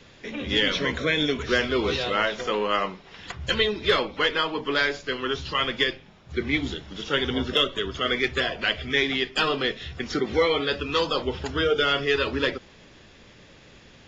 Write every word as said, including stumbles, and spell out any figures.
Yeah, from Glenn Lewis. Glenn Lewis, yeah, right? Sure. So, um, I mean, yo, right now we're blessed, and we're just trying to get the music. We're just trying to get the music out there. We're trying to get that that Canadian element into the world and let them know that we're for real down here. That we like.